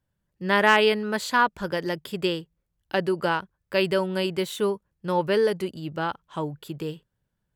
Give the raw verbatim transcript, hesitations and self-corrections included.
ꯅꯥꯔꯥꯌꯟ ꯃꯁꯥ ꯐꯒꯠꯂꯛꯈꯤꯗꯦ ꯑꯗꯨꯒ ꯀꯩꯗꯧꯉꯩꯗꯁꯨ ꯅꯣꯚꯦꯜ ꯑꯗꯨ ꯏꯕ ꯍꯧꯈꯤꯗꯦ꯫